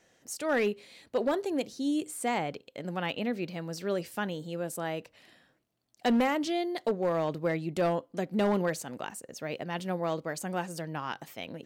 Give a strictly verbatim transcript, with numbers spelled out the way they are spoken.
story. But one thing that he said, and when I interviewed him, was really funny. He was like, imagine a world where you don't, like, no one wears sunglasses, right? Imagine a world where sunglasses are not a thing.